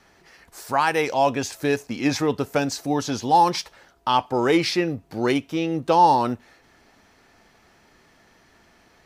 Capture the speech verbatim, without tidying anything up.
Friday, August fifth, the Israel Defense Forces launched Operation Breaking Dawn,